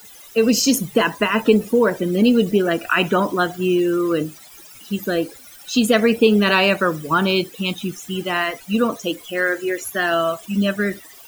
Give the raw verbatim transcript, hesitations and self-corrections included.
it was just that back and forth. And then he would be like, I don't love you. And he's like, she's everything that I ever wanted. Can't you see that? You don't take care of yourself. You never